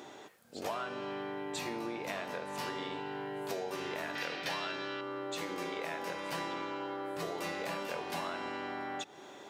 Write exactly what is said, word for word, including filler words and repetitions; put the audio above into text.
One, two, we and a three, four, we and a one, two, we and a three, four, we and a one.